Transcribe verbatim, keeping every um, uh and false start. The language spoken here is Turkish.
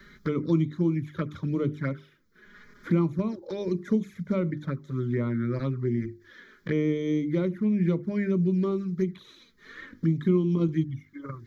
Böyle on iki on üç kat hamur açar falan falan. O çok süper bir tatlıdır yani raspberry. Ee, gerçi onu Japonya'da bulman pek mümkün olmaz diye düşünüyorum.